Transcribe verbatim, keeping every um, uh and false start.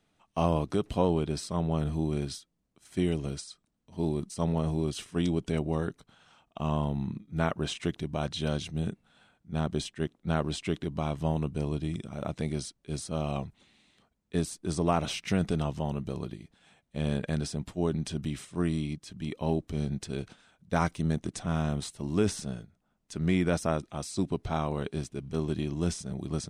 Oh, a good poet is someone who is fearless, who is someone who is free with their work, um, not restricted by judgment, not restrict, not restricted by vulnerability. I, I think it's it's uh, it's is a lot of strength in our vulnerability, and and it's important to be free, to be open, to document the times, to listen. To me, that's our, our superpower, is the ability to listen. We listen